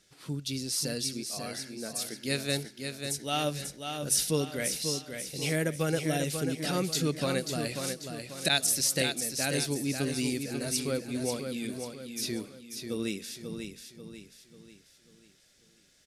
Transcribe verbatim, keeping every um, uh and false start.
who Jesus says who Jesus we are, says we and that's are. forgiven, forgiven, that's loved, that's, loved, that's full of grace. Full grace. Inherit abundant life. When you come to abundant life, that's the statement. That is what we believe, and that's what we want you to believe. Believe. Believe.